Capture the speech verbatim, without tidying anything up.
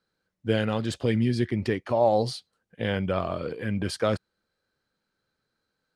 then I'll just play music and take calls and uh, and discuss